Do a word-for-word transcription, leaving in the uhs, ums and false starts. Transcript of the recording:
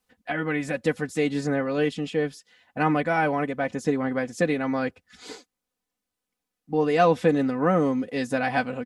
everybody's at different stages in their relationships. And I'm like, oh, I want to get back to the city, want to get back to the city. And I'm like, well, the elephant in the room is that I haven't